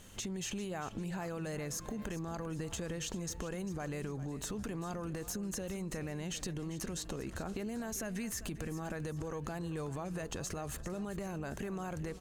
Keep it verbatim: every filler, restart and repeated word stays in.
Cimișlia, Mihai Olerescu, primarul de Cerești-Nesporeni, Valeriu Guțu, primarul de Țânțăreni, Telenești, Dumitru Stoica, Elena Savitski, primară de Borogani, Leova, Vyacheslav Plămădeală, primar de